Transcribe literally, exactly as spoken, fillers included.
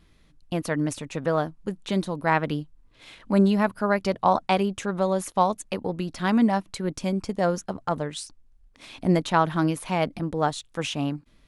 answered Mister Travilla with gentle gravity. "When you have corrected all Eddie Travilla's faults, it will be time enough to attend to those of others." And the child hung his head and blushed for shame.